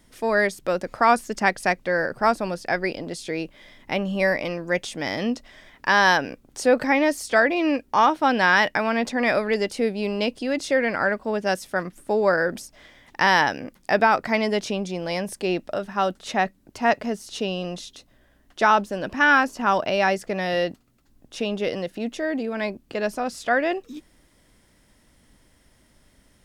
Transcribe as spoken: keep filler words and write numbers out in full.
force, both across the tech sector, across almost every industry, and here in Richmond. Um, so kind of starting off on that, I want to turn it over to the two of you. Nick, you had shared an article with us from Forbes um, about kind of the changing landscape of how tech, tech has changed jobs in the past, how A I is going to change it in the future. Do you want to get us all started?